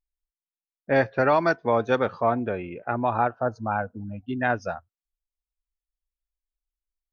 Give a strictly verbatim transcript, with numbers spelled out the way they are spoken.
احترامت واجبه خان دایی، اما حرف از مردونگی نزن!